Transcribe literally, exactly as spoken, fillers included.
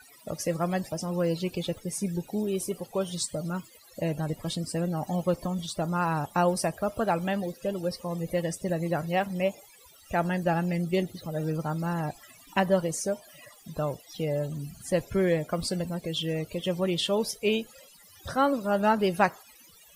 Donc, c'est vraiment une façon de voyager que j'apprécie beaucoup et c'est pourquoi, justement, euh, dans les prochaines semaines, on, on retourne justement à, à Osaka. Pas dans le même hôtel où est-ce qu'on était resté l'année dernière, mais quand même dans la même ville puisqu'on avait vraiment adoré ça. Donc, euh, c'est un peu comme ça maintenant que je, que je vois les choses et prendre vraiment des vacances.